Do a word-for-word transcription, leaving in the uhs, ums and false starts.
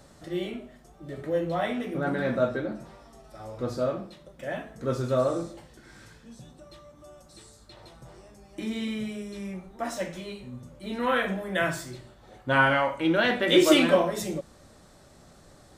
Trin, después el baile. Que ¿una militar pila? Bueno. ¿Procesador? ¿Qué? ¿Procesador? Y pasa aquí, i nueve es muy nazi. No, no, i nueve te I cinco, i cinco.